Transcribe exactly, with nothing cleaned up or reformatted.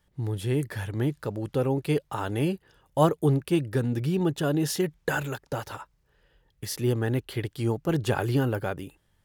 मुझे घर में कबूतरों के आने और उनके गंदगी मचाने से डर लगता था, इसलिए मैंने खिड़कियों पर जालियाँ लगा दीं।